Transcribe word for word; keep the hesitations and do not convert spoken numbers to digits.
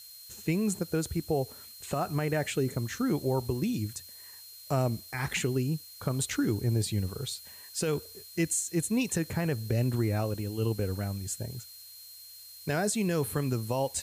things that those people thought might actually come true or believed um, actually comes true in this universe. So it's it's neat to kind of bend reality a little bit around these things. Now, as you know from the Vault